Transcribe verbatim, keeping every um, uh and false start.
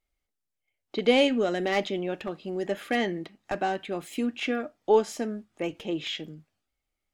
Today we'll imagine you're talking with a friend about your future awesome vacation.